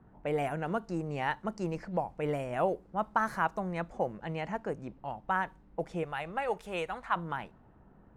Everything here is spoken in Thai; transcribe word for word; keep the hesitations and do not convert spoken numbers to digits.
ไปแล้วนะเมื่อกี้เนี้ยเมื่อกี้นี้คือบอกไปแล้วว่าป้าครับตรงเนี้ยผมอันเนี้ยถ้าเกิดหยิบออกป้าโอเคไหมไม่โอเคต้องทำใหม่